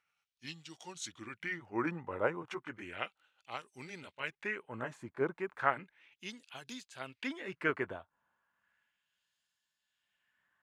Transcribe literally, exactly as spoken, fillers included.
ᱤᱧ ᱡᱚᱠᱷᱚᱱ ᱥᱤᱠᱩᱨᱤᱴᱤ ᱦᱚᱲᱤᱧ ᱵᱟᱲᱟᱭ ᱚᱪᱚ ᱠᱮᱫᱮᱭᱟ ᱟᱨ ᱩᱱᱤ ᱱᱟᱯᱟᱭᱛᱮ ᱚᱱᱟᱭ ᱥᱤᱠᱟᱹᱨ ᱠᱮᱫ ᱠᱷᱟᱱ ᱤᱧ ᱟᱹᱰᱤ ᱥᱟᱹᱱᱛᱤᱧ ᱟᱹᱭᱠᱟᱹᱣ ᱠᱮᱫᱟ ᱾